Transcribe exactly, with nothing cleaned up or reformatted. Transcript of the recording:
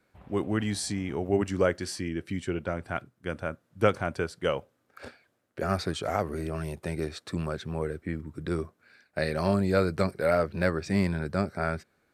Where, where do you see, or where would you like to see the future of the dunk, dunk contest go? Be honest with you, I really don't even think it's too much more that people could do. Like, the only other dunk that I've never seen in a dunk contest